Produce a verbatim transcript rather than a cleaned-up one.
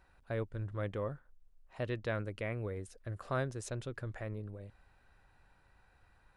I opened my door, headed down the gangways, and climbed the central companionway.